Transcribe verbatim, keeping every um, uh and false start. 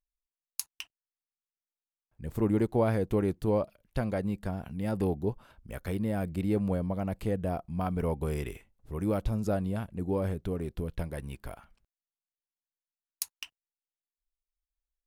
Nĩ bũrũri ũrĩkũ wahetwo rĩtwa Tanganyika nĩ athũngũ mĩaka-inĩ ya ngiri ĩmwe magana kenda ma mĩrongo ĩrĩ? Bũrũri wa Tanzania nĩguo wahetwo rĩtwa Tanganyika.